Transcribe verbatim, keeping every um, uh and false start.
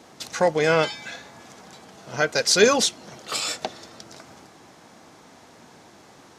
probably aren't. I hope that seals.